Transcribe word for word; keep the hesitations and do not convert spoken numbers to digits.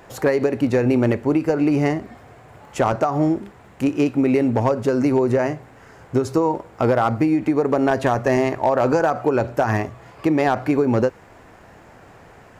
Subscriber की journey मैंने पूरी कर ली है। चाहता हूँ कि एक मिलियन बहुत जल्दी हो जाए। दोस्तों, अगर आप भी यूट्यूबर बनना चाहते हैं और अगर आपको लगता है कि मैं आपकी कोई मदद